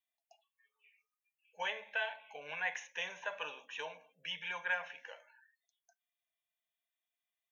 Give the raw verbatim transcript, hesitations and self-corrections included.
Cuenta con una extensa producción bibliográfica.